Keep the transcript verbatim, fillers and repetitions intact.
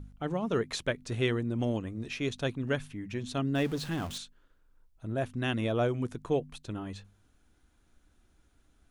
I rather expect to hear in the morning that she has taken refuge in some neighbour's house, and left Nanny alone with the corpse tonight.